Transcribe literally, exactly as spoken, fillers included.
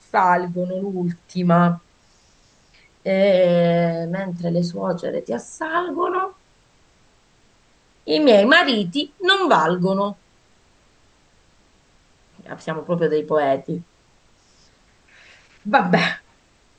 salgono l'ultima, eh, mentre le suocere ti assalgono, i miei mariti non valgono. Ah, siamo proprio dei poeti. Vabbè,